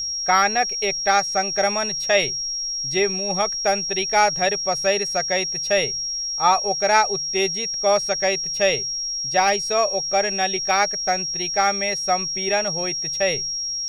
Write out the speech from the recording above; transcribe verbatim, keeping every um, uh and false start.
कानक एकटा सङ्क्रमण छै जे मुँहक तन्त्रिका धरि पसरि सकैत छै आ ओकरा उत्तेजित कऽ सकैत छै जाहिसँ ओकर नलिकाक तन्त्रिकामे सम्पीड़न होइत छै।